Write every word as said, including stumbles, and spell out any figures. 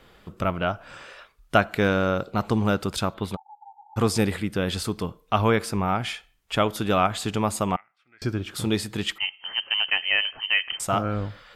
pravda, tak na tomhle je to třeba poznat. Hrozně rychlý to je, že jsou to ahoj, jak se máš, čau, co děláš, jsi doma sama, sundej si tričko. Sundej si tričko. No,